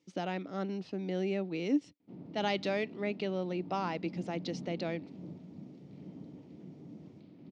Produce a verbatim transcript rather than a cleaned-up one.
that I'm unfamiliar with that I don't regularly buy because I just, they don't